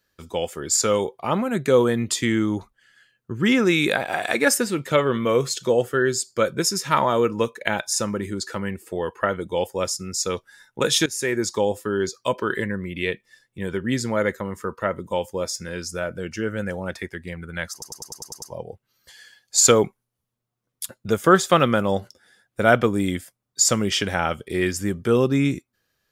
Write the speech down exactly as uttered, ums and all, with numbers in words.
of golfers. So I'm going to go into really, I, I guess this would cover most golfers, but this is how I would look at somebody who's coming for private golf lessons. So let's just say this golfer is upper intermediate. You know, the reason why they're coming for a private golf lesson is that they're driven. They want to take their game to the next level. So the first fundamental that I believe somebody should have is the ability